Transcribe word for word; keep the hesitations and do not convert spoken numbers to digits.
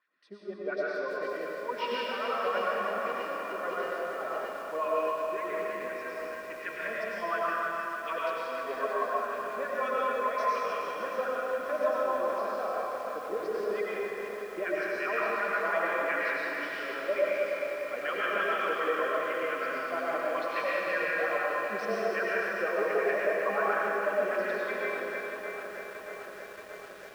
Two investors will take a portion of the well, it depends on what you are. Depends on the price. Depends on the price. But here's the thing. Yes, now I'm going to try to answer the I know I'm not going to do it. In fact, I must have been there now. He says, yes, go ahead.